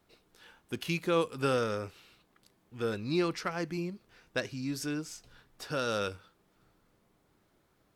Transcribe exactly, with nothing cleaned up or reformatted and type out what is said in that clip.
the Kiko, the the Neo Tri-Beam that he uses to